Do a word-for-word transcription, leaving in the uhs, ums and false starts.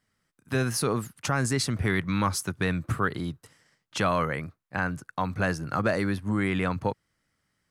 the sort of transition period must have been pretty jarring and unpleasant. I bet he was really unpopular.